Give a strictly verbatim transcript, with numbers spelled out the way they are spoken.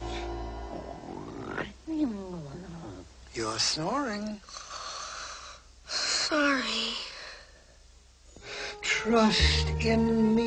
You're snoring. Sorry. Trust in me.